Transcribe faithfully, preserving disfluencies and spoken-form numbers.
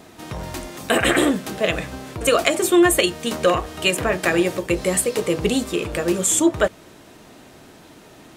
Espérenme. Digo, este es un aceitito que es para el cabello porque te hace que te brille el cabello súper.